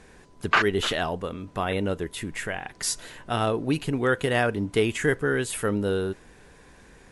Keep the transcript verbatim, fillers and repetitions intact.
the British album by another two tracks. Uh, we can work it out in Day Trippers from the